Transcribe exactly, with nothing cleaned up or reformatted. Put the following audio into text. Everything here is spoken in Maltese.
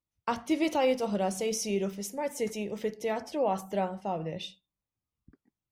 Attivitajiet oħra se jsiru fi Smart City u fit-Teatru Astra f'Għawdex.